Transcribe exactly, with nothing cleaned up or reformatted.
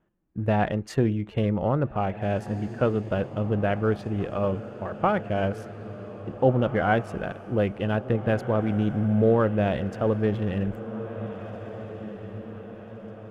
that until you came on the podcast, and because of that of the diversity of our podcast, it opened up your eyes to that. Like, and I think that's why we need more of that in television and in